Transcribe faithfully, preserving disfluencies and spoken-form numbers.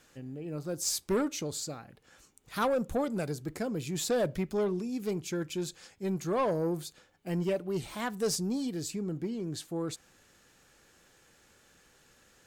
And, you know, that spiritual side, how important that has become. As you said, people are leaving churches in droves, and yet we have this need as human beings for